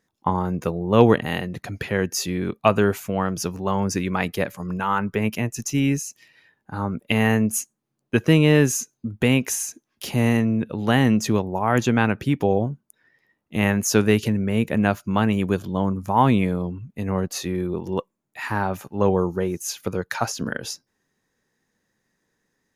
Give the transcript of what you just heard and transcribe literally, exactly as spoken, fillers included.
on the lower end compared to other forms of loans that you might get from non-bank entities. Um, and the thing is, banks can lend to a large amount of people, and so they can make enough money with loan volume in order to l- have lower rates for their customers.